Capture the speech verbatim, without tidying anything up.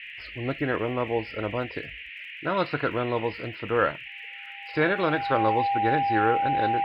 So I'm looking at run levels in Ubuntu. Now let's look at run levels in Fedora. Standard Linux run levels begin at zero and end at